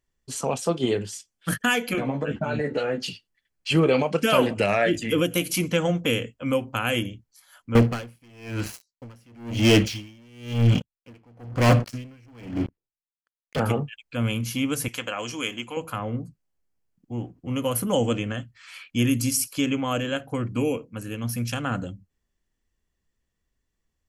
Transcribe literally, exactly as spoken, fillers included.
são açougueiros. Ai, que... É uma brutalidade. Juro, é uma Então, eu brutalidade. vou ter que te interromper. Meu pai, meu pai fez uma cirurgia de... Ele colocou prótese no joelho. Que é Aham. praticamente você quebrar o joelho e colocar um, um, um negócio novo ali, né? E ele disse que ele uma hora ele acordou, mas ele não sentia nada.